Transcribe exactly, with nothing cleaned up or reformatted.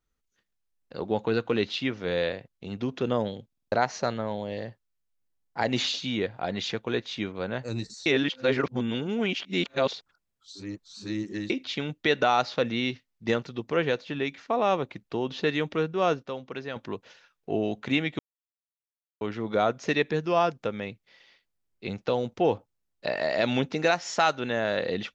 Alguma coisa coletiva, é indulto não, graça não, é anistia, anistia coletiva, né? E Anistia, eles exagerou num engenheiro sim, sim, é isso. e tinha um pedaço ali dentro do projeto de lei que falava que todos seriam perdoados. Então, por exemplo, o crime que foi julgado seria perdoado também. Então, pô, é, é muito engraçado, né? Eles